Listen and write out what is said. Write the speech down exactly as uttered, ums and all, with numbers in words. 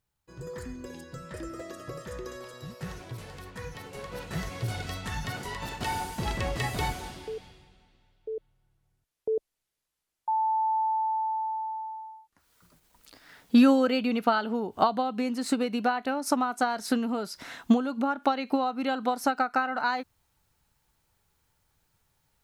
यो radio Nepal हो। अब Benz सुवेदीबाट समाचार सुन्नुहोस्। मुलुकभर परेको अविरल वर्षाका कारण आय